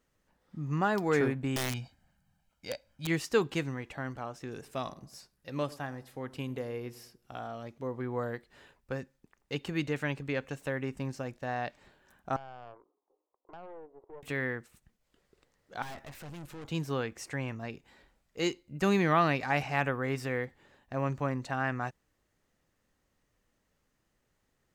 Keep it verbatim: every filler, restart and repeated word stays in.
My worry True. would be, yeah, you're still given return policy with phones. And most of the time it's fourteen days, uh, like where we work. But it could be different. It could be up to thirty, things like that. Um, after, I, I think fourteen is a little extreme. Like, it. Don't get me wrong. Like, I had a Razr at one point in time. I